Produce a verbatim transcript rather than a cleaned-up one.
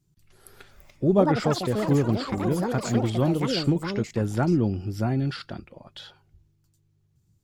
Obergeschoss der früheren Schule hat ein besonderes Schmuckstück der Sammlung seinen Standort.